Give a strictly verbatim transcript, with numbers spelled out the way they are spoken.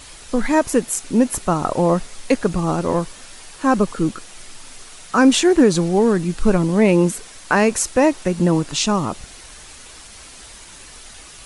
Perhaps it's Mitzpah or Ichabod or Habakkuk. I'm sure there's a word you put on rings. I expect they'd know at the shop.